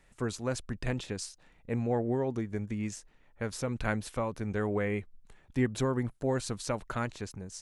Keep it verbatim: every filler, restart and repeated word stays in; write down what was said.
for less pretentious and more worldly than these have sometimes felt in their way the absorbing force of self-consciousness,